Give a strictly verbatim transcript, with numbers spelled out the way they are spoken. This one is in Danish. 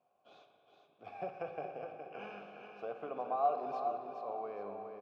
Så jeg føler mig meget elsket, og øh,